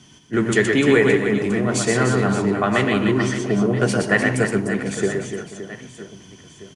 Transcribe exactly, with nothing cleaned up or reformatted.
L'objectiu era i continua sent el desenvolupament i l'ús comú de satèl·lits de comunicacions.